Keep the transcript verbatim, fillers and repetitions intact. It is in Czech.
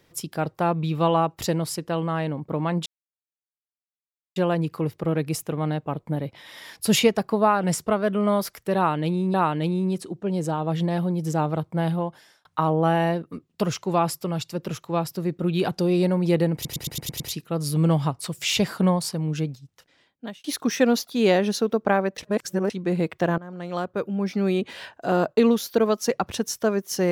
Karta bývala přenositelná jenom pro manžele, nikoliv pro registrované partnery. Což je taková nespravedlnost, která není, není nic úplně závažného, nic závratného, ale trošku vás to naštve, trošku vás to vyprudí a to je jenom jeden příklad z mnoha, co všechno se může dít. Naší zkušeností je, že jsou to právě třeba příběhy, která nám nejlépe umožňují uh, ilustrovat si a představit si